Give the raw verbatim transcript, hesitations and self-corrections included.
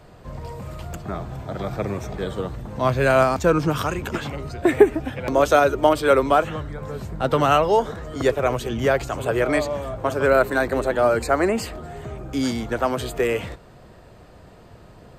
No, a relajarnos, que ya es hora. Vamos a ir a echarnos unas jarricas. vamos, a, vamos a ir a un bar a tomar algo y ya cerramos el día, que estamos a viernes. Vamos a celebrar al final que hemos acabado de exámenes y notamos este...